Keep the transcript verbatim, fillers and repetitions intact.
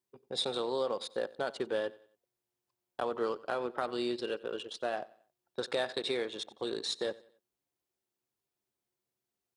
This one's a little stiff, not too bad. I would re I would probably use it if it was just that. This gasket here is just completely stiff.